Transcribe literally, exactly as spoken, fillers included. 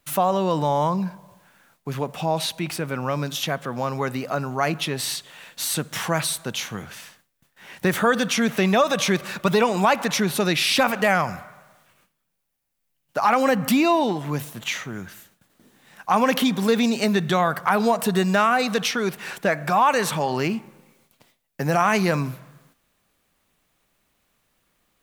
follow along with what Paul speaks of in Romans chapter one, where the unrighteous suppress the truth. They've heard the truth, they know the truth, but they don't like the truth, so they shove it down. I don't want to deal with the truth. I want to keep living in the dark. I want to deny the truth that God is holy and that I am